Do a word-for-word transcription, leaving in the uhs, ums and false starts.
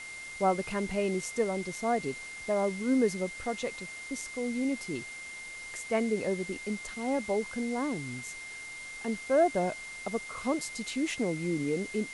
While the campaign is still undecided, there are rumours of a project of fiscal unity, extending over the entire Balkan lands, and further, of a constitutional union in